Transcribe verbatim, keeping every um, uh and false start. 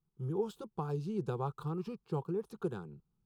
مےٚ اوس نہٕ پَے ز یہ دواہ خانہ چھ چاکلیٹ تہ کٕنان۔